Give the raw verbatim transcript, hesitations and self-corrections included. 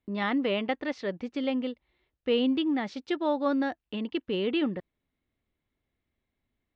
ഞാൻ വേണ്ടത്ര ശ്രദ്ധിച്ചില്ലെങ്കിൽ പെയിൻറിംഗ് നശിച്ചുപോകോന്ന് എനിക്ക് പേടിയുണ്ട്.